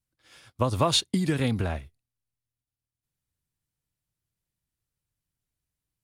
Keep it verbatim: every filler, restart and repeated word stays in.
Wat was iedereen blij.